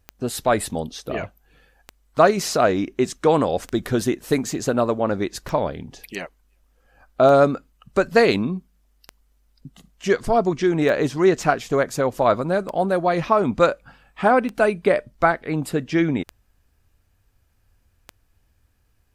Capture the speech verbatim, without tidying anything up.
the space monster. Yeah. They say it's gone off because it thinks it's another one of its kind. Yeah. Um, but then Fireball Junior is reattached to X L five and they're on their way home. But how did they get back into Junior?